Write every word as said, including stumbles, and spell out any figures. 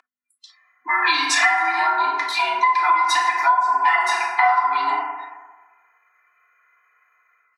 Marie turned the young and became the prototypical romantic ballerina.